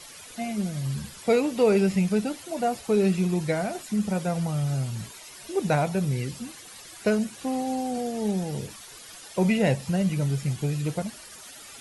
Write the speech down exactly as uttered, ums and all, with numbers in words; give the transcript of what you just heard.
É, foi os dois, assim, foi tanto mudar as coisas de lugar, assim, pra dar uma mudada mesmo, tanto objetos, né, digamos assim, coisas de decorar.